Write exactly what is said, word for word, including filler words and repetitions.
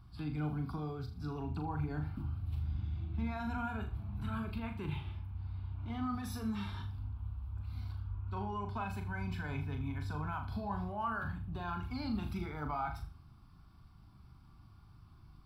So you can open and close. There's a little door here. Yeah, they don't have it. They don't have it connected. And we're missing the whole little plastic rain tray thing here, so we're not pouring water down into your airbox.